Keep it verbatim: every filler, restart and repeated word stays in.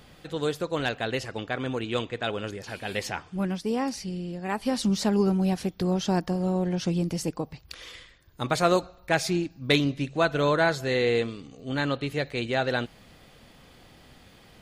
Todo esto con la alcaldesa, con Carmen Morillón. ¿Qué tal? Buenos días, alcaldesa. Buenos días y gracias. Un saludo muy afectuoso a todos los oyentes de COPE. Han pasado casi veinticuatro horas de una noticia que ya adelantó